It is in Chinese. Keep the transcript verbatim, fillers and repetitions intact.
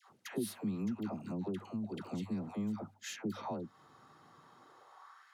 这次民主党能够通过同性恋婚姻法是靠